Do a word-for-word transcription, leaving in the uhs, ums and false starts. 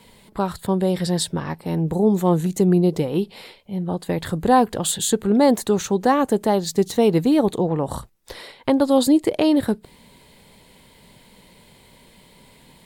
Pracht vanwege zijn smaak en bron van vitamine D en wat werd gebruikt als supplement door soldaten tijdens de Tweede Wereldoorlog. En dat was niet de enige